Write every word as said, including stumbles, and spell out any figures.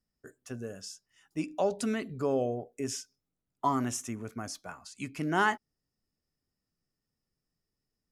to this. The ultimate goal is honesty with my spouse. You cannot